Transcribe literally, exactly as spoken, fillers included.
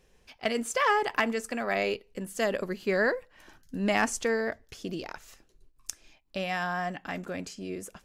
And instead, I'm just going to write instead over here, master P D F. And I'm going to use a